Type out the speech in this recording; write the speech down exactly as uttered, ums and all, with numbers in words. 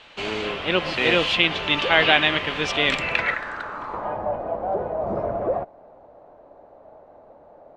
It'll sí. it'll change the entire dynamic of this game.